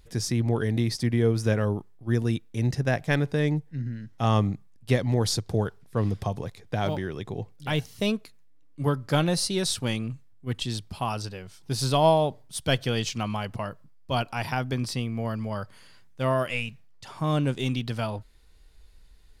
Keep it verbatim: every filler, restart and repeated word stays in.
to see more indie studios that are really into that kind of thing mm-hmm. um, get more support from the public. That well, would be really cool. I think we're going to see a swing, which is positive. This is all speculation on my part, but I have been seeing more and more. There are a ton of indie developers